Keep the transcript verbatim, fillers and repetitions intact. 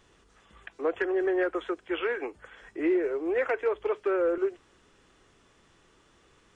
Но, тем не менее, это все-таки жизнь. И мне хотелось просто...